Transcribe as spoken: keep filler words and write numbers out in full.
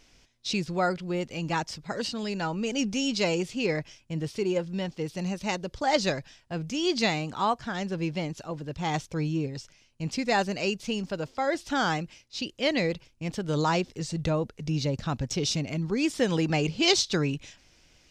She's worked with and got to personally know many D Js here in the city of Memphis and has had the pleasure of DJing all kinds of events over the past three years. In two thousand eighteen, for the first time, she entered into the Life is Dope D J competition and recently made history